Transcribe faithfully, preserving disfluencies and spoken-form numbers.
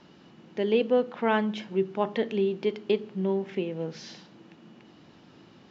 The labour crunch reportedly did it no favours